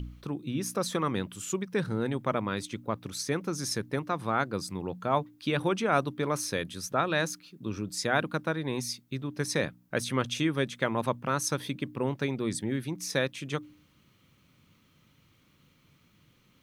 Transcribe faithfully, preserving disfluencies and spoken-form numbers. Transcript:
e estacionamento subterrâneo para mais de quatrocentas e setenta vagas no local, que é rodeado pelas sedes da Alesc, do Judiciário Catarinense e do T C E. A estimativa é de que a nova praça fique pronta em dois mil e vinte e sete, de